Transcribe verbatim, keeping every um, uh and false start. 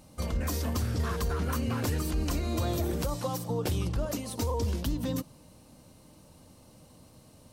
When you talk of God, God is more, give him.